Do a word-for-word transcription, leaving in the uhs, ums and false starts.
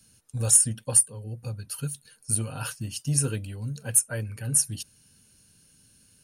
Was Südosteuropa betrifft, so erachte ich diese Region als einen ganz wichtigen.